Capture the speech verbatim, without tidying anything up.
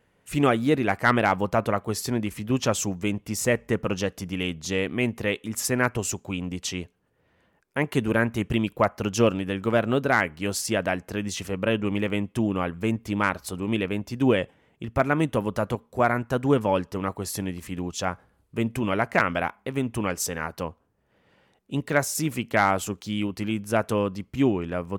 Fino a ieri la Camera ha votato la questione di fiducia su ventisette progetti di legge, mentre il Senato su quindici. Anche durante i primi quattro giorni del governo Draghi, ossia dal tredici febbraio duemilaventuno al venti marzo duemilaventidue, il Parlamento ha votato quarantadue volte una questione di fiducia, ventuno alla Camera e ventuno al Senato. In classifica su chi ha utilizzato di più il voto